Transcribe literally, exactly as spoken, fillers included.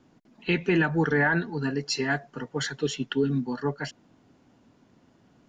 Epe laburrean udaletxeak proposatu zituen borroka zenbait neurri.